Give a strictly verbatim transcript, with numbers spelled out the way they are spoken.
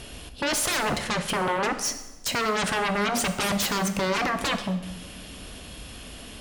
He was silent for a few moments, turning over the leaves of Bradshaw's Gad and thinking.